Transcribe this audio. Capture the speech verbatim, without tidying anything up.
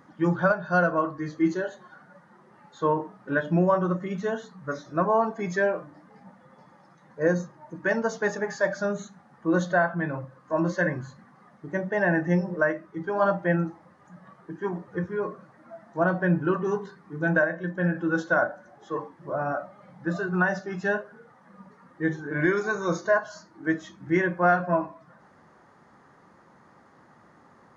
you haven't heard about these features. So let's move on to the features. The number one feature is to pin the specific sections to the start menu from the settings. You can pin anything, like if you want to pin if you if you want to pin Bluetooth, you can directly pin it to the start. So uh, this is a nice feature. It reduces the steps which we require from